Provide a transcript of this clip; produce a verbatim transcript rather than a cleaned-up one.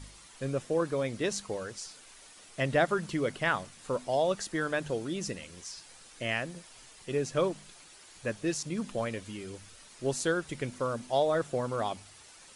in the foregoing discourse, endeavored to account for all experimental reasonings, and it is hoped that this new point of view will serve to confirm all our former ob-